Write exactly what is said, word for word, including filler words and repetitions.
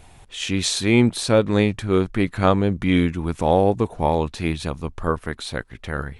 She seemed suddenly to have become imbued with all the qualities of the perfect secretary.